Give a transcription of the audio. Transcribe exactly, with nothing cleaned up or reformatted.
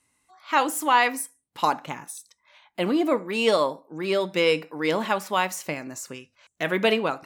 Housewives podcast. And we have a real, real big Real Housewives fan this week. Everybody welcome